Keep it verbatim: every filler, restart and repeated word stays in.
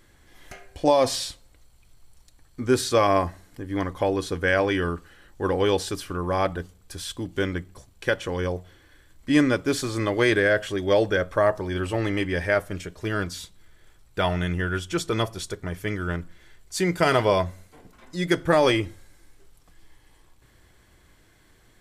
plus this, uh, if you want to call this a valley, or where the oil sits for the rod to, to scoop in to catch oil. Being that this isn't a way to actually weld that properly, there's only maybe a half inch of clearance down in here. There's just enough to stick my finger in. It seemed kind of a, you could probably,